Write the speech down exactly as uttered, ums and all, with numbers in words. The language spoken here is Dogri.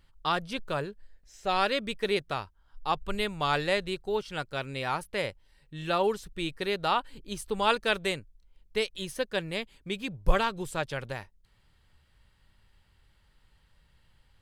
अज्ज-कल सारे विक्रेता अपने मालै दी घोशना करने आस्तै लाउडस्पीकरें दा इस्तेमाल करदे न ते इस कन्नै मिगी बड़ा गुस्सा चढ़दा ऐ।